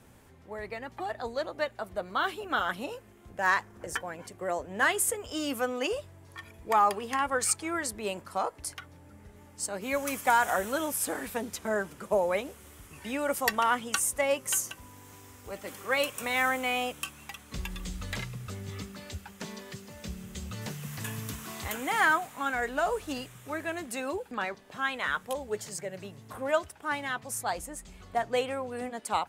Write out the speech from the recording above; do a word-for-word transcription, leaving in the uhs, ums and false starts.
We're gonna put a little bit of the mahi-mahi. That is going to grill nice and evenly while we have our skewers being cooked. So here we've got our little surf and turf going. Beautiful mahi steaks with a great marinade. And now on our low heat, we're gonna do my pineapple, which is gonna be grilled pineapple slices that later we're gonna top